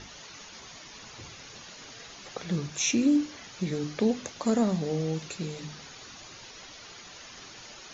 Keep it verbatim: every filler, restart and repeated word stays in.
Включи ютуб караоке.